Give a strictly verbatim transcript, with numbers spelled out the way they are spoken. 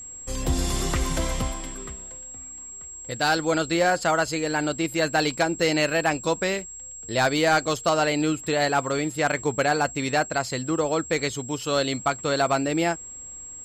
¿Qué tal? Buenos días. Ahora siguen las noticias de Alicante en Herrera en COPE. Le había costado a la industria de la provincia recuperar la actividad tras el duro golpe que supuso el impacto de la pandemia.